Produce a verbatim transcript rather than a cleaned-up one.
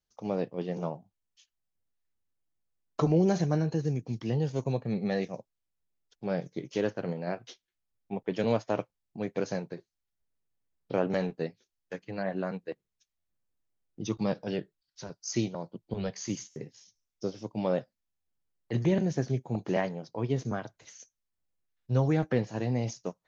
Como de, oye, no. Como una semana antes de mi cumpleaños fue como que me dijo, como de, "¿Qui- ¿quieres terminar? Como que yo no voy a estar muy presente, realmente, de aquí en adelante. Y yo como de, oye, o sea, sí, no, tú, tú no existes. Entonces fue como de, el viernes es mi cumpleaños, hoy es martes. No voy a pensar en esto.